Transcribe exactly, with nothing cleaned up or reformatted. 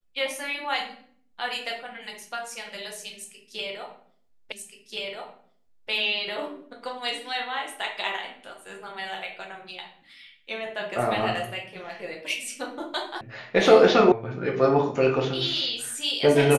Yo estoy igual, ahorita con una expansión de los Sims que quiero, es que quiero, pero como es nueva, está cara, entonces no me da la economía y me toca esperar Ah, hasta que baje de precio. eso, eso pues, eh, podemos comprar cosas Y sí, o sea, antes de